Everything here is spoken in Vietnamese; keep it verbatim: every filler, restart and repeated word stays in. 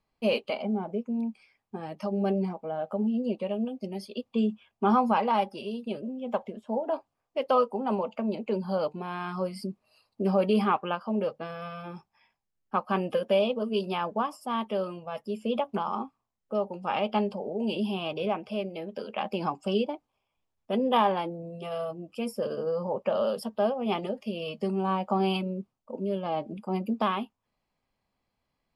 Thế hệ trẻ mà biết, à, thông minh hoặc là cống hiến nhiều cho đất nước thì nó sẽ ít đi, mà hông phải là chỉ những dân tộc thiểu số đâu. Thế tôi cũng là một trong những trường hợp mà hồi s hồi đi học là không được, à, học hành tử tế bởi vì nhà quá xa trường và chi phí đắt đỏ. Cô cũng phải tranh thủ nghỉ hè để làm thêm để tự trả tiền học phí đấy. Tính ra là nhờ cái sự hỗ trợ sắp tới của nhà nước thì tương lai con em cũng như là con em chúng ta ấy